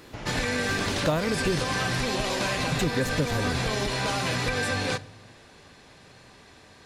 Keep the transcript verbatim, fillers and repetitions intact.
कारण के जो व्यस्त झाले